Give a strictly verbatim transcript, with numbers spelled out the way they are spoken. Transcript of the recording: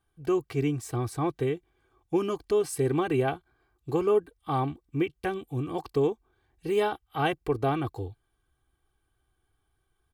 ᱫᱚ ᱠᱤᱨᱤᱧ ᱥᱟᱣ ᱥᱟᱣᱛᱮ ᱩᱱ ᱚᱠᱛᱚ ᱥᱮᱨᱢᱟ ᱨᱮᱭᱟᱜ ᱜᱚᱞᱚᱰ ᱟᱢ ᱢᱤᱫᱴᱟᱝ ᱩᱱ ᱚᱠᱛᱚ ᱨᱮᱭᱟᱜ ᱟᱭ ᱯᱨᱚᱫᱟᱱ ᱟᱠᱚ ᱾